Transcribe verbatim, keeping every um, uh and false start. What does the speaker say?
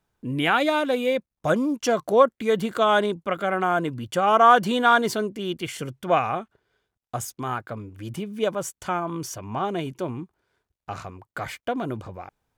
न्यायालये पञ्चकोट्यधिकानि प्रकरणानि विचाराधीनानि सन्ति इति श्रुत्वा अस्माकं विधिव्यवस्थां सम्मानयितुम् अहं कष्टम् अनुभवामि।